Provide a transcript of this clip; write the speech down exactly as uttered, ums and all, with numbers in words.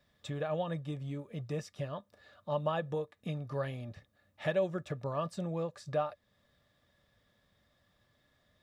Dude, I want to give you a discount on my book, Ingrained. Head over to bronson wilkes dot com.